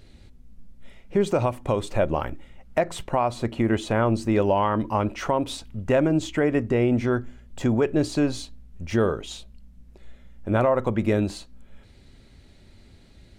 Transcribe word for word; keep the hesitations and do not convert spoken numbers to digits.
Here's the HuffPost headline. Ex-prosecutor sounds the alarm on Trump's demonstrated danger to witnesses, jurors. And that article begins,